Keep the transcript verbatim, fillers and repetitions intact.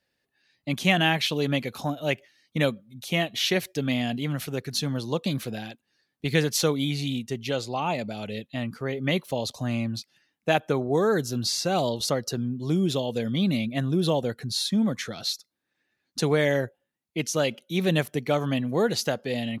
and can't actually make a, like, you know, can't shift demand even for the consumers looking for that, because it's so easy to just lie about it and create, make false claims, that the words themselves start to lose all their meaning and lose all their consumer trust, to where it's like, even if the government were to step in and